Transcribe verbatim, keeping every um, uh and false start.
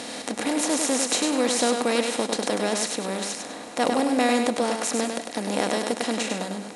The princesses too were so grateful to their rescuers that one married the blacksmith and the other the countryman.